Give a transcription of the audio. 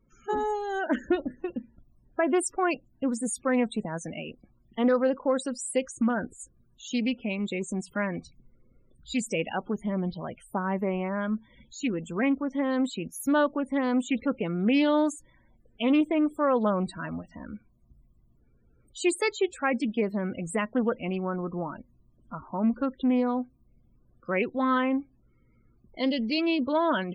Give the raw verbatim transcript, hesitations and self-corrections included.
By this point, it was the spring of two thousand eight, and over the course of six months, she became Jason's friend. She stayed up with him until like five a.m. She would drink with him. She'd smoke with him. She'd cook him meals. Anything for alone time with him. She said she tried to give him exactly what anyone would want. A home-cooked meal, great wine, and a dingy blonde